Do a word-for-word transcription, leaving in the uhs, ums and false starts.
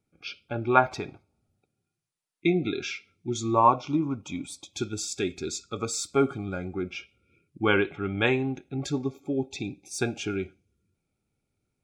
and Latin. English was largely reduced to the status of a spoken language, where it remained until the fourteenth century.